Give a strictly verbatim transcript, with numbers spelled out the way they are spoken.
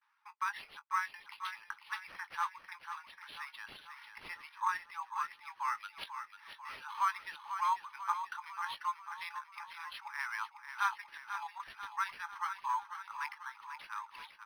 Boasting a brand new clinic, fully set up with compelling procedures. It is the ideal working environment. It is a highly visible role with an up-and-coming restaurant within the influential area, perfect for people wanting to raise their profile and make a name for themselves.